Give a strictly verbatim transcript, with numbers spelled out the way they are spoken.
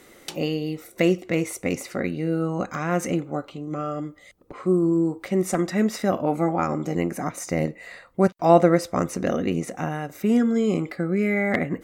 a faith-based space for you as a working mom who can sometimes feel overwhelmed and exhausted with all the responsibilities of family and career and